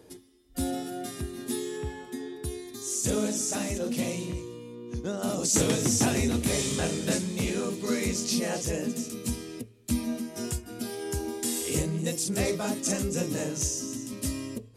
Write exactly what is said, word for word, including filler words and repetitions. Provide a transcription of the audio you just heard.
Suicidal Kane, oh Suicidal Kane, and the new breeze chatted in its Maybach tenderness.